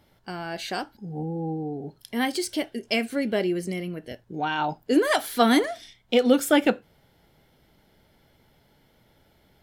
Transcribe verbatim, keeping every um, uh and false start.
uh, shop. Ooh. And I just kept, everybody was knitting with it. Wow. Isn't that fun? It looks like a